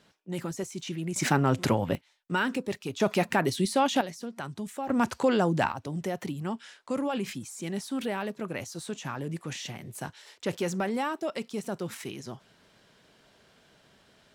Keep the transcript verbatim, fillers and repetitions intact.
nei consessi civili si fanno altrove, ma anche perché ciò che accade sui social è soltanto un format collaudato, un teatrino con ruoli fissi e nessun reale progresso sociale o di coscienza. C'è chi è sbagliato e chi è stato offeso.